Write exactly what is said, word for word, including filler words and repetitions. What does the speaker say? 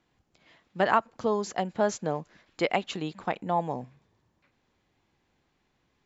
But up close and personal they're actually quite normal.